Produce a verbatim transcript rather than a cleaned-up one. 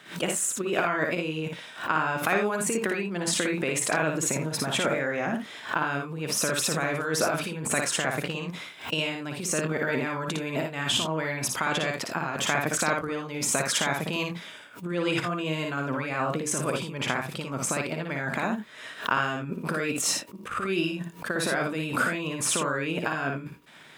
Yes, we are a uh, five oh one c three ministry based out of the Saint Louis metro area. Um, we have served survivors of human sex trafficking. And like you said, we're, right now we're doing a national awareness project, uh, Traffic Stop Real News Sex Trafficking, really honing in on the realities of what human trafficking looks like in America. Um, great precursor of the Ukrainian story. Um,